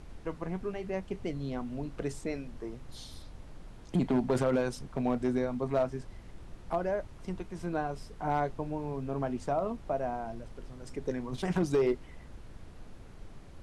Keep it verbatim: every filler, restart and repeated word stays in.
Pero, por ejemplo, una idea que tenía muy presente, y tú pues hablas como desde ambos lados, es, ahora siento que se nos ha como normalizado para las personas que tenemos menos de